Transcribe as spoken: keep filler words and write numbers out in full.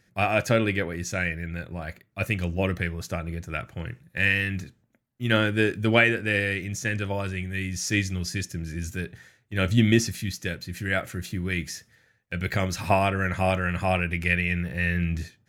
I, I totally get what you're saying in that, like, I think a lot of people are starting to get to that point. And, you know, the, the way that they're incentivizing these seasonal systems is that, you know, if you miss a few steps, if you're out for a few weeks, it becomes harder and harder and harder to get in. And